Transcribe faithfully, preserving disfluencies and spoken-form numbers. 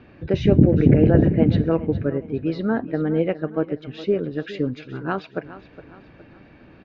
votació pública i la defensa del cooperativisme, de manera que pot exercir les accions legals per